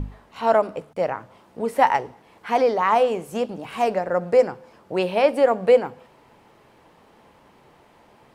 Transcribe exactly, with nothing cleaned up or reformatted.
حرم الترعه وسأل هل اللي عايز يبني حاجه لربنا ويهادي ربنا